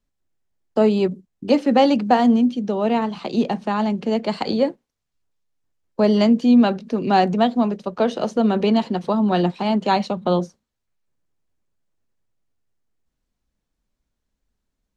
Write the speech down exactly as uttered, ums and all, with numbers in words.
طيب جه في بالك بقى ان انتي تدوري على الحقيقة فعلا كده كحقيقة، ولا انتي ما, بت... ما دماغك ما بتفكرش اصلا ما بين احنا في وهم ولا في حقيقة، انتي عايشة وخلاص؟